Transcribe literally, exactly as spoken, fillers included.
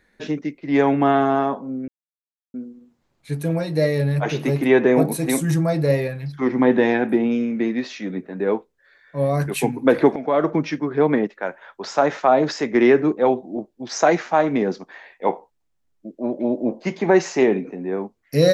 a gente cria uma. Um, Já tem uma ideia, né? a gente Vai que- cria daí um, Pode ser que tem um- surja uma ideia, né? surge uma ideia bem, bem do estilo, entendeu? Eu, con- Ótimo, mas que eu cara. concordo contigo realmente, cara. O sci-fi, o segredo é o, o, o sci-fi mesmo. É o, o, o, o que que vai ser, entendeu?